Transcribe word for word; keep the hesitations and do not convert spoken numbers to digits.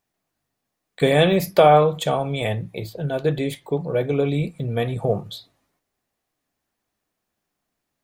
Guyanese-style chow mein is another dish cooked regularly in many homes.